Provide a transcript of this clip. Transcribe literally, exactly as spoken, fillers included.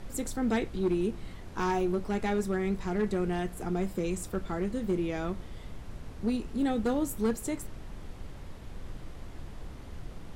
Six from Bite Beauty. I looked like I was wearing powdered donuts on my face for part of the video. We, you know, those lipsticks,